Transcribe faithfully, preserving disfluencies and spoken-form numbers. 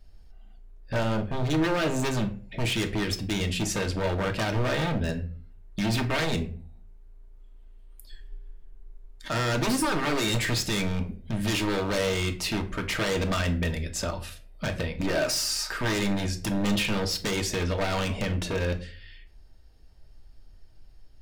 Uh, who he realizes isn't who she appears to be, and she says, well, work out who I am then. Use your brain. Uh, this is a really interesting visual way to portray the mind bending itself, I think. Yes. Creating these dimensional spaces, allowing him to